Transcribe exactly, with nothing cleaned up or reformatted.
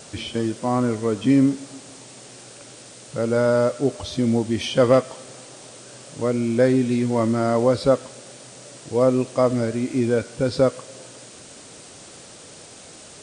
الشيطان الرجيم. فلا أقسم بالشفق والليل وما وسق والقمر إذا اتسق